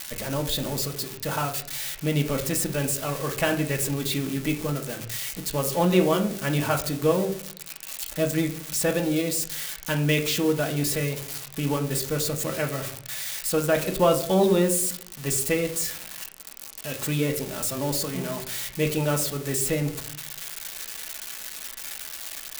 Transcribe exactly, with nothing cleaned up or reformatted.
like an option also to, to have many participants or, or candidates in which you, you pick one of them. It was only one, and you have to go every seven years and make sure that you say, we want this person forever. So it's like it was always the state uh, creating us, and also, you know, making us with the same